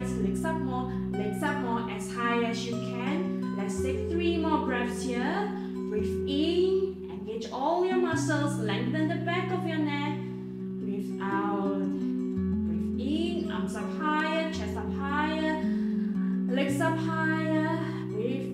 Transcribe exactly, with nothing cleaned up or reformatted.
Lift up more, lift up more as high as you can. Let's take three more breaths here. Breathe in, engage all your muscles, lengthen the back of your neck. Breathe out, breathe in, arms up higher, chest up higher, legs up higher. Breathe